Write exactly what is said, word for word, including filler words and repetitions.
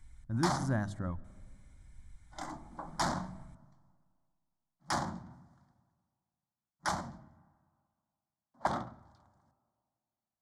And this is Astro.